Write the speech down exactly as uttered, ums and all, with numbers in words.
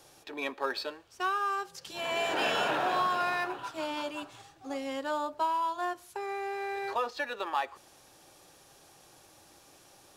to me in person. Soft kitty, warm kitty, little ball of fur. Closer to the mic.